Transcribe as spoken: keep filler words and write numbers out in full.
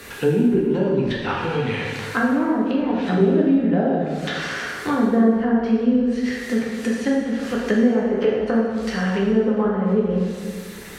Een uur learning stuff, aren't you? I know, yeah. And what have you learned? I learned how to use the, the simple, the nail to get done time, you know, the one I need.